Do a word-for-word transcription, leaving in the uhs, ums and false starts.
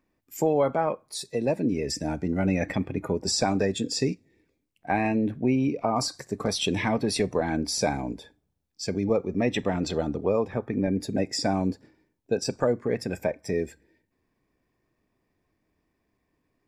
For about eleven years now, I've been running a company called The Sound Agency, and we ask the question, how does your brand sound? So we work with major brands around the world, helping them to make sound that's appropriate and effective.